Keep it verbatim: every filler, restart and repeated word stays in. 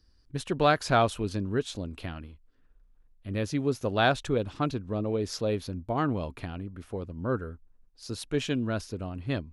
Mister Black's house was in Richland County, and as he was the last who had hunted runaway slaves in Barnwell County before the murder, suspicion rested on him.